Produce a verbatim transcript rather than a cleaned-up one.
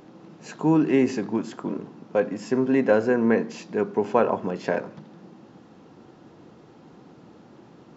school A is A good school but it simply doesn't match the profile of my child